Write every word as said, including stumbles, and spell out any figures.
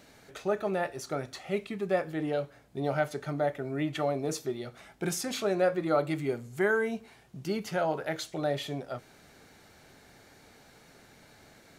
Click on that, it's going to take you to that video, then you'll have to come back and rejoin this video. But essentially in that video I give you a very detailed explanation of